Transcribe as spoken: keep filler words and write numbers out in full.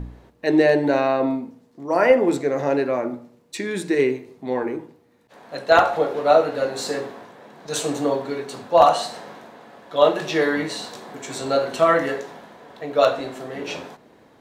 And then um, Ryan was going to hunt it on Tuesday morning. At that point, what I would have done is said, this one's no good, it's a bust. Gone to Jerry's, which was another target, and got the information.